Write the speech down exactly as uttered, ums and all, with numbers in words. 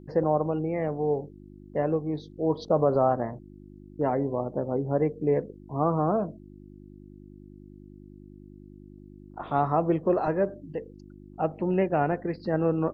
ऐसे नॉर्मल नहीं है वो, कह लो कि स्पोर्ट्स का बाजार है। क्या ही बात है भाई, हर एक प्लेयर। हाँ हाँ। हाँ हाँ बिल्कुल। अगर दे- अब तुमने कहा ना क्रिस्टियानो